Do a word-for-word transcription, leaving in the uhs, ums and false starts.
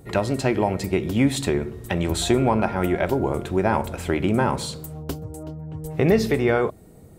It doesn't take long to get used to, and you'll soon wonder how you ever worked without a three D mouse. In this video,